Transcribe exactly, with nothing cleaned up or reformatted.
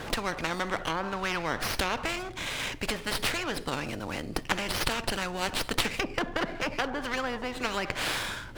to work, and I remember on the way to work stopping because this tree was blowing in the wind, and I just stopped and I watched the tree, and I had this realization of like,